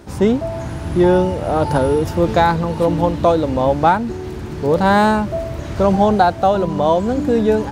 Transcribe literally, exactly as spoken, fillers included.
xí dương thử phơi ca không crom hôn tôi làm mồm bán của tha crom hôn đã tôi làm mồm nó cứ dương